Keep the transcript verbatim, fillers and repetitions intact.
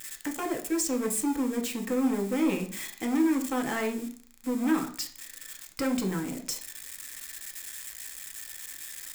I thought at first I would simply let you go your way, and then I thought I would not. Don't deny it.